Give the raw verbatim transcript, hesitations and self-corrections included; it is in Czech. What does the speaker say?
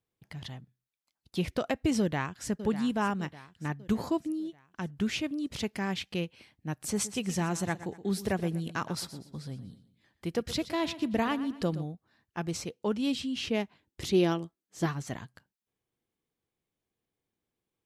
V těchto epizodách se podíváme na duchovní a duševní překážky na cestě k zázraku uzdravení a osvobození. Tyto překážky brání tomu, aby si od Ježíše přijal zázrak.